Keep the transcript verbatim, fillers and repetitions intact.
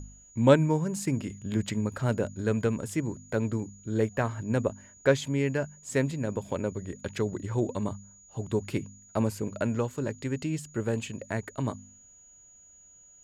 ꯃꯟꯃꯣꯍꯟ ꯁꯤꯡꯍꯒꯤ ꯂꯨꯆꯤꯡ ꯃꯈꯥꯗ ꯂꯝꯗꯝ ꯑꯁꯤꯕꯨ ꯇꯪꯗꯨ ꯂꯩꯇꯥꯍꯟꯅꯕ ꯀꯁꯃꯤꯔꯗ ꯁꯦꯝꯖꯤꯟꯅꯕ ꯍꯣꯠꯅꯕꯒꯤ ꯑꯆꯧꯕ ꯏꯍꯧ ꯑꯃ ꯍꯧꯗꯣꯛꯈꯤ ꯑꯃꯁꯨꯡ ꯑꯟꯂꯣꯐꯨꯜ ꯑꯦꯛꯇꯤꯚꯤꯇꯤꯁ ꯄ꯭ꯔꯤꯚꯦꯟꯁꯟ ꯑꯦꯛ ꯑꯃ